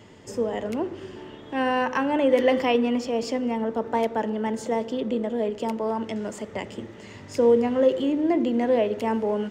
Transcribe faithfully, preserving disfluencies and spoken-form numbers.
സുഖമായിരുന്നു. അങ്ങനെ ഇതെല്ലാം കഴിഞ്ഞതിന് ശേഷം ഞങ്ങൾ പപ്പായെ പറഞ്ഞ് മനസ്സിലാക്കി ഡിന്നർ കഴിക്കാൻ പോകാം എന്ന് സെറ്റാക്കി. സോ ഞങ്ങൾ ഇന്ന് ഡിന്നർ കഴിക്കാൻ പോകുന്നത്